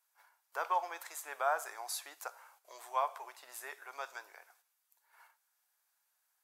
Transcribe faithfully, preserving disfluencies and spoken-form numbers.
D'abord on maîtrise les bases et ensuite on voit pour utiliser le mode manuel.